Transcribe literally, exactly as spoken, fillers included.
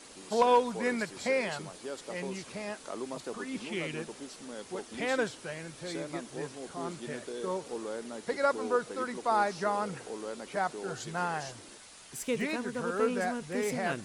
flows into tan, and you can't appreciate it, what tan is saying, until you get this context. So, pick it up in verse thirty-five, John chapter nine. Jesus heard that they had